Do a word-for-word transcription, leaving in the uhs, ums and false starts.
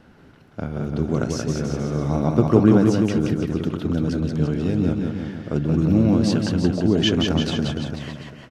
Euh, donc voilà, c'est euh, un peu problématique, le peuple autochtone d'Amazonie péruvienne, euh, dont le nom euh, circule beaucoup à l'échelle internationale.